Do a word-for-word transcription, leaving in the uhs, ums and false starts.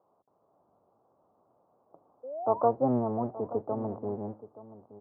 покажи мне мультики том и джерри